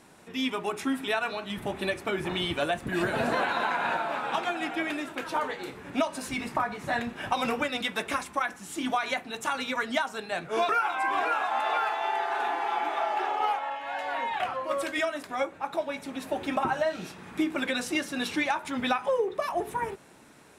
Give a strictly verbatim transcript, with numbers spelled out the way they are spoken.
Diva, but truthfully, I don't want you fucking exposing me either, let's be real. I'm only doing this for charity, not to see this faggot end. I'm gonna win and give the cash prize to C Y F, Natalia and Yaz and them. But to be honest, bro, I can't wait till this fucking battle ends. People are gonna see us in the street after and be like, oh, battle friend.